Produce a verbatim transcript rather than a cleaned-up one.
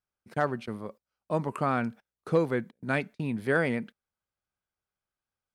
coverage of Omicron COVID nineteen variant